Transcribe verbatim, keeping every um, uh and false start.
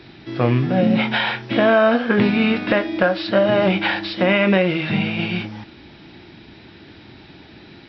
For me, yeah, leave that I say, say maybe.